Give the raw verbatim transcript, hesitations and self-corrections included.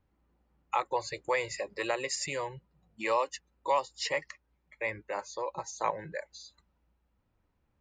A consecuencia de la lesión, Josh Koscheck reemplazó a Saunders.